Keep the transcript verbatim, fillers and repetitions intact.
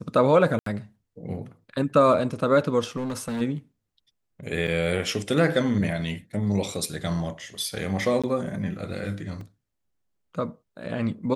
طب هقول لك على حاجه. انت انت تابعت برشلونه السنه دي؟ إيه، شفت لها كم يعني كم ملخص لكم ماتش، بس هي ما شاء الله يعني الأداءات جامدة. طب يعني